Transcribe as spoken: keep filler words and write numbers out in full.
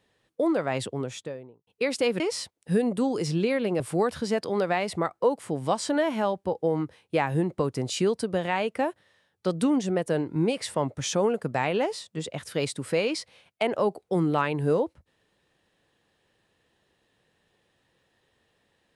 Onderwijsondersteuning. Eerst even is. Hun doel is leerlingen voortgezet onderwijs, maar ook volwassenen helpen om ja, hun potentieel te bereiken. Dat doen ze met een mix van persoonlijke bijles, dus echt face-to-face, en ook online hulp.